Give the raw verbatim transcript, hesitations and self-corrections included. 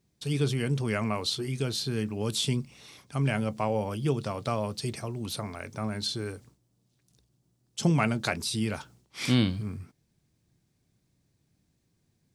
一个是袁土阳老师，一个是罗青，他们两个把我诱导到这条路上来，当然是充满了感激了。嗯嗯。